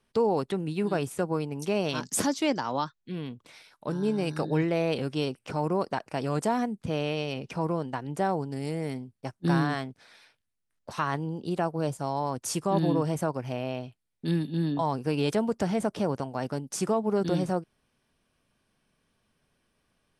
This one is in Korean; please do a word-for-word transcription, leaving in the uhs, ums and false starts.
또 좀 이유가 음. 있어 보이는 게, 아, 사주에 나와? 음, 언니는, 그러니까 아, 원래 여기 결혼, 나, 그러니까 여자한테 결혼, 남자 오는 음, 약간 관이라고 해서 직업으로 음, 해석을 해. 음, 음, 어, 이거 예전부터 해석해 오던 거야. 이건 직업으로도 음, 해석